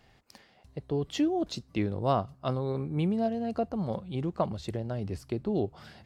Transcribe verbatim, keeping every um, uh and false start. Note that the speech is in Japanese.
えっと、中央値っていうのはあの耳慣れない方もいるかもしれないですけど、